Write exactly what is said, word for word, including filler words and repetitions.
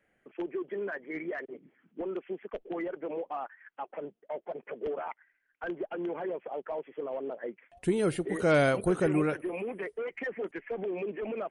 sojojin Najeriya ne wanda su suka koyar da mu a Kwantagora. An ji an yi hayar su an kawo su suna wannan aiki. Tun yaushe kuka kuka lura? Mu da A K forty-seven mun je muna